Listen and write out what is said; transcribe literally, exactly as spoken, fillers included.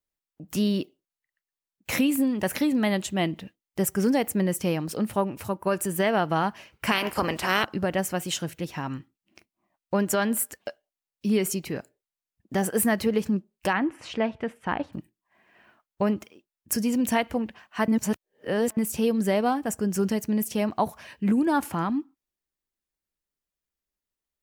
die Krisen, das Krisenmanagement des Gesundheitsministeriums und Frau, Frau Goltze selber war, kein Kommentar über das, was sie schriftlich haben. Und sonst, hier ist die Tür. Das ist natürlich ein ganz schlechtes Zeichen. Und zu diesem Zeitpunkt hat das Ministerium selber, das Gesundheitsministerium, auch Luna Farm